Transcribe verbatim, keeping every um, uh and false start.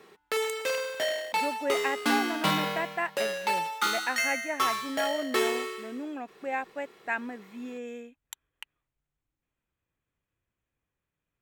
Dzogoe atɔ nɔnɔmetata eve le axadzi axadzi na wo nɔewo le nuŋlɔkpea ƒe tame vie.